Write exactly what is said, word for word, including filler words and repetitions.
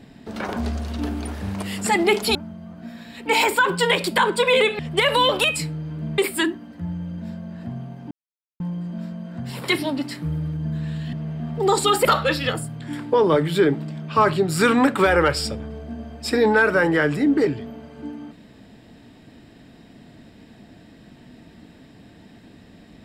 Sen ne ki, ne hesapçı ne kitapçı bir herif. Defol git. Bitsin. Defol git. Bundan sonra hesaplaşacağız. Vallahi güzelim, hakim zırnık vermez sana. Senin nereden geldiğin belli.